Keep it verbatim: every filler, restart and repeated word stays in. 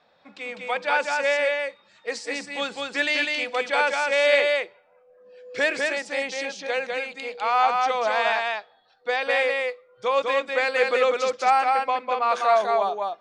की वजह से, इसी बुज़दिली की वजह से फिर से दहशतगर्दी की आग जो है, पहले दो दिन पहले बलूचिस्तान में बम धमाका हुआ,